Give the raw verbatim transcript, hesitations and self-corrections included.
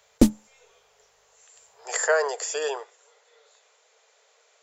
механик фильм